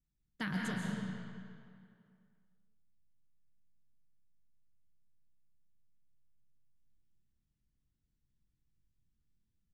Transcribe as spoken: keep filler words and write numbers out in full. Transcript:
大众。